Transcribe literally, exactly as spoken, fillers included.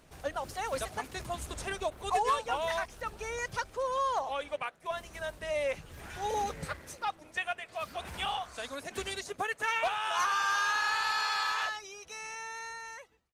얼마 없어요. 월세 딱. 광택 선수도 체력이 없거든요. 오, 여기 어. 각성기 타쿠. 어 이거 막교환이긴 한데 또 타쿠가 문제가 될 것 같거든요. 자 이거는 생존 중인 심판의 차.